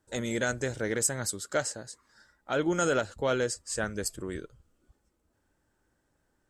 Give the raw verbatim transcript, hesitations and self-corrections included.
emigrantes regresan a sus casas, algunas de las cuales se han destruido.